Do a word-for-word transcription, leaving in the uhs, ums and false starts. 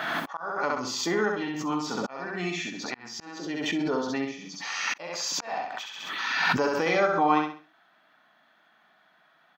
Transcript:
part of the sphere of influence of other nations and sensitive to those nations, expect that they are going